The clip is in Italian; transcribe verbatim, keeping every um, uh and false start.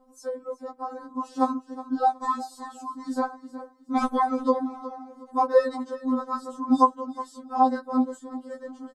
Sento chiamare il cosciante, la massa su di sé, ma quando va bene, c'è una casa sul morto che si paga quando si non chiede giù.